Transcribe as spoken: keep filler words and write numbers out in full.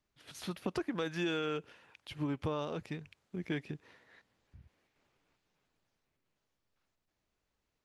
C'est pas toi qui m'a dit euh, tu pourrais pas. Ok, ok, ok.